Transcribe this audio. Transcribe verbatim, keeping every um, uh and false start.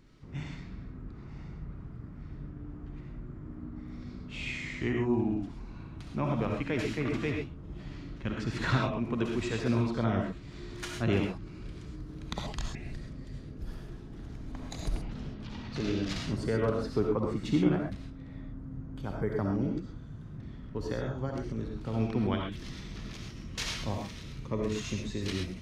Chegou. Não, Rabel, fica aí, fica aí, fica aí. Quero que você fique lá pra poder puxar e você não rosca na árvore. Aí, ó. Não sei agora se foi por causa do fitilho, né? Que aperta muito. Ou se era a vareta mesmo, que tava muito mole. Ó, coloca o jeitinho pra vocês verem.